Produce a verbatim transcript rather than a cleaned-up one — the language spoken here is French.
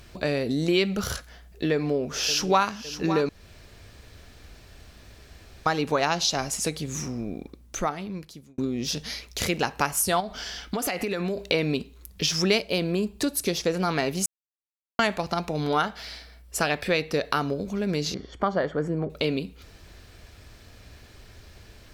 euh, libre, le mot choix, le mot... Les voyages, ça, c'est ça qui vous prime, qui vous je, crée de la passion. Moi, ça a été le mot aimer. Je voulais aimer tout ce que je faisais dans ma vie. C'est important pour moi. Ça aurait pu être amour, là, mais je pense que j'avais choisi le mot aimer.